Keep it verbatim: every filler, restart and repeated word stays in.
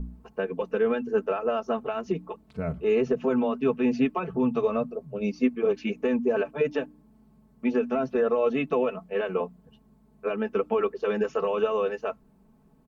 hasta que posteriormente se traslada a San Francisco. Claro. Eh, ese fue el motivo principal, junto con otros municipios existentes a la fecha. Villa El Trance de Rollito, bueno, eran los realmente los pueblos que se habían desarrollado en esa